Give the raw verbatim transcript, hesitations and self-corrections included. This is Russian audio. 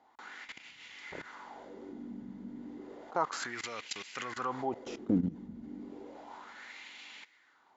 Как связаться с разработчиками?